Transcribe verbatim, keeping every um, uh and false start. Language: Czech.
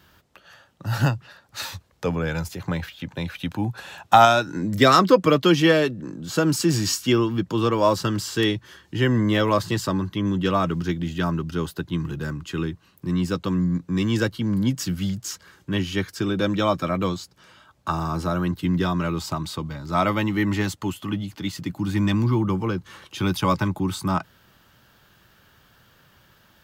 To byl jeden z těch mých vtipných vtipů. A dělám to proto, že jsem si zjistil, vypozoroval jsem si, že mě vlastně samotnému dělá dobře, když dělám dobře ostatním lidem. Čili není, za tom, není zatím nic víc, než že chci lidem dělat radost a zároveň tím dělám radost sám sobě. Zároveň vím, že je spoustu lidí, kteří si ty kurzy nemůžou dovolit. Čili třeba ten kurz na